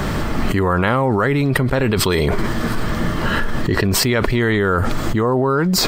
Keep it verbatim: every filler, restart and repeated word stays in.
You are now writing competitively. You can see up here your your words,